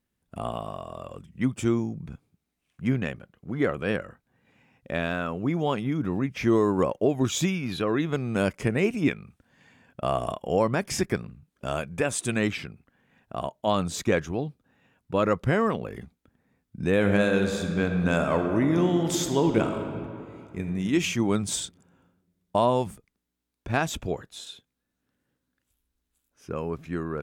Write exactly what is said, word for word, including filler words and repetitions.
uh, YouTube, you name it. We are there. And we want you to reach your uh, overseas or even uh, Canadian uh, or Mexican uh, destination uh, on schedule. But apparently, there has been a real slowdown in the issuance of passports. So if you're uh,